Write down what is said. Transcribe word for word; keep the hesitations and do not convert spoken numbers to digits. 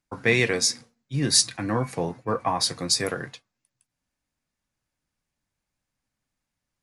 Barbados, Uist and Norfolk were also considered.